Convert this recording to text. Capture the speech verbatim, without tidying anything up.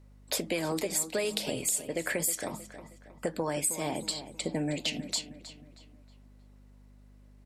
"To build a display case for the crystal," the boy said to the merchant.